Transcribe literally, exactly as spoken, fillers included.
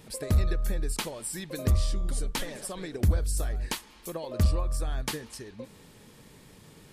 Their independence costs, even their shoes and pants. I made a website with all the drugs I invented.